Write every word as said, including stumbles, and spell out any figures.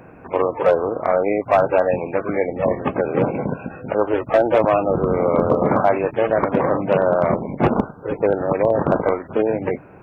ஒரு குறைவு. ஆகவே பாடசாலை இந்த பிள்ளைகள் இருக்கிறது அதுக்கு பயங்கரமான ஒரு காரியத்தை தன்னுடைய சொந்த பிரச்சனையோட கட்டவிழ்த்து